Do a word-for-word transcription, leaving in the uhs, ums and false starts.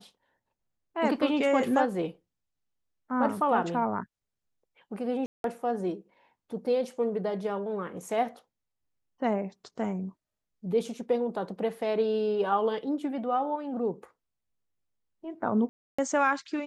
O É, que que a gente porque pode na fazer? Pode hã, falar, pode amiga. falar. O que que a gente pode fazer? Tu tem a disponibilidade de aula online, certo? Certo, tenho. Deixa eu te perguntar, tu prefere aula individual ou em grupo? Então, no começo eu acho que o